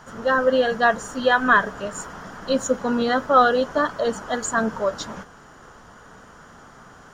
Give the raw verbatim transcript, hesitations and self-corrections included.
Gabriel García Márquez y su comida favorita es el sancocho.